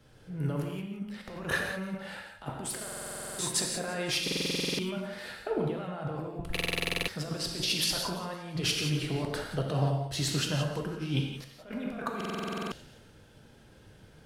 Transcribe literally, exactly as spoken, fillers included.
novým povrchem a pustá konstrukce, která ještě tím udělaná do hloubky, zabezpečí vsakování dešťových vod do toho příslušného podloží. První parkový